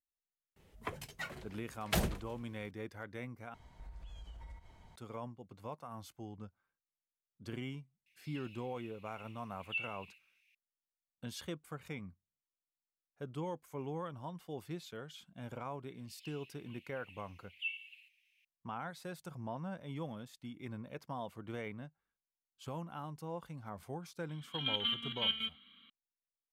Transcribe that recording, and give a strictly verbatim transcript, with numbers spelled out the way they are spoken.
Het lichaam van de dominee deed haar denken aan de ramp op het wat aanspoelde. Drie, vier dooien waren Nanna vertrouwd. Een schip verging. Het dorp verloor een handvol vissers en rouwde in stilte in de kerkbanken. Maar zestig mannen en jongens die in een etmaal verdwenen, zo'n aantal ging haar voorstellingsvermogen te boven.